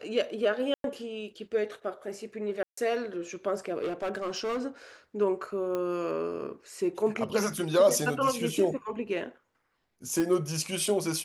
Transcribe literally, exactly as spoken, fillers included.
Il y a, il y a rien qui, qui peut être par principe universel. Je pense qu'il n'y a, a pas grand-chose. Donc, euh, c'est compliqué. Après, ça, tu me diras, c'est une autre discussion. C'est compliqué. Hein. C'est une autre discussion, c'est sûr.